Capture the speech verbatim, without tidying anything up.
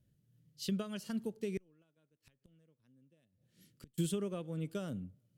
신방을 산 꼭대기로 올라가 그 달동네로 갔는데 그 주소로 가보니까